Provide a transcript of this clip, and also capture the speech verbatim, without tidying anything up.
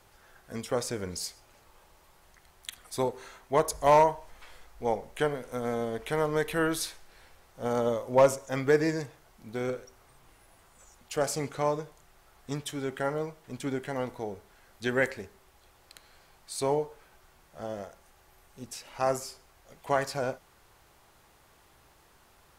intra sevens. So what are, well, can, uh, Kernel Makers uh, was embedded the tracing code into the kernel, into the kernel code directly. So uh, it has quite a